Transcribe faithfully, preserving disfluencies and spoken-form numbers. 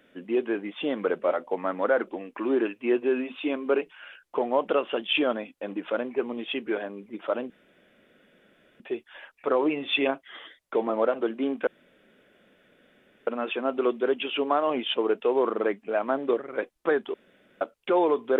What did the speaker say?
el diez de diciembre, para conmemorar, concluir el diez de diciembre con otras acciones en diferentes municipios, en diferentes provincias, conmemorando el Día Internacional de los Derechos Humanos y sobre todo reclamando respeto a todos los derechos